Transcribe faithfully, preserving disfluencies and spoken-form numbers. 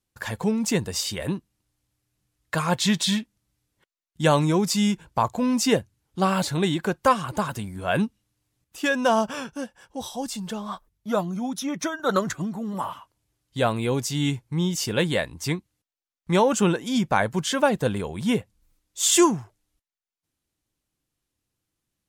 开弓箭的弦，嘎吱吱，养油机把弓箭拉成了一个大大的圆。天哪，我好紧张啊！养油机真的能成功吗？养油机眯起了眼睛，瞄准了一百步之外的柳叶，咻！